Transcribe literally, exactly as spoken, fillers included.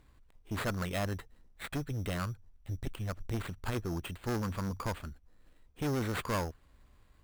he suddenly added, stooping down and picking up a piece of paper which had fallen from the coffin. Here was a scroll.